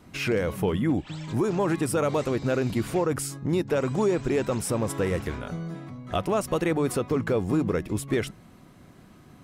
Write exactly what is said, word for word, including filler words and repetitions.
Share for You вы можете зарабатывать на рынке Форекс, не торгуя при этом самостоятельно. От вас потребуется только выбрать успешный